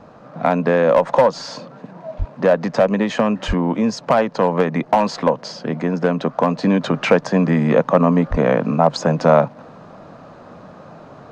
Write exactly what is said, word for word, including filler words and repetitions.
And uh, of course, their determination to, in spite of uh, the onslaught against them, to continue to threaten the economic uh, nerve center